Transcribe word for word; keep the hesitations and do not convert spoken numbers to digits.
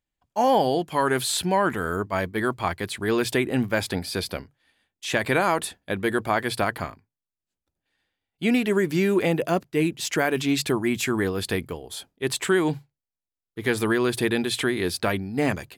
All part of Smarter by BiggerPockets real estate investing system. Check it out at bigger pockets dot com. You need to review and update strategies to reach your real estate goals. It's true, because the real estate industry is dynamic